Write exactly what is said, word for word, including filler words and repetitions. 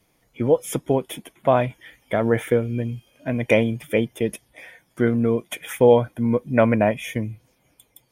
He was supported by Gary Filmon and again defeated Bruinooge for the nomination.